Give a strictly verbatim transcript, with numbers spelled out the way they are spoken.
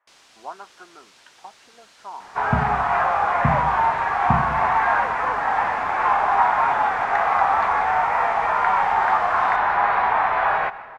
one of the most popular songs.